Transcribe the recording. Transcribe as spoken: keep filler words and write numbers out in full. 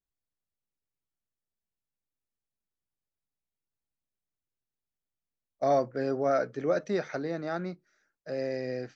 اه ب- ودلوقتي حاليا يعني آه،